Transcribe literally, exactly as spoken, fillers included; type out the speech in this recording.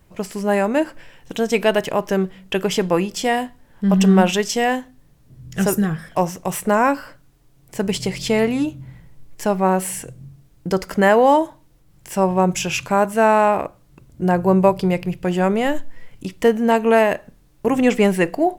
po prostu znajomych, zaczynacie gadać o tym, czego się boicie, mhm. o czym marzycie. O co, snach. O, o snach, co byście chcieli, co was dotknęło, co wam przeszkadza na głębokim jakimś poziomie i wtedy nagle, również w języku,